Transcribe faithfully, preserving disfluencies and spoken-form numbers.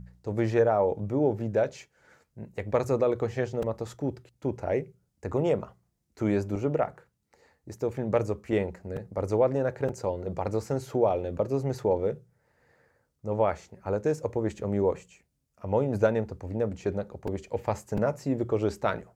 to wyzierało, było widać, jak bardzo dalekosiężne ma to skutki. Tutaj tego nie ma. Tu jest duży brak. Jest to film bardzo piękny, bardzo ładnie nakręcony, bardzo sensualny, bardzo zmysłowy. No właśnie, ale to jest opowieść o miłości. A moim zdaniem to powinna być jednak opowieść o fascynacji i wykorzystaniu.